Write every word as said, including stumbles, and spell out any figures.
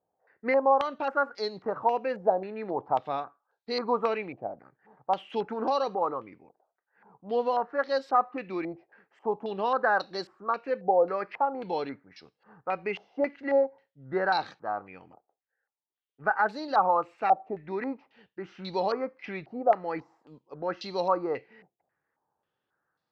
معماران پس از انتخاب زمینی مرتفع پیگذاری می‌کردند و ستون‌ها را بالا می‌بردند. موافق ثبت دوریک ستون‌ها در قسمت بالا کمی باریک می‌شد و به شکل درخت در می‌آمد و از این لحاظ ثبت دوریک به شیوه‌های کریتی و با شیوه‌های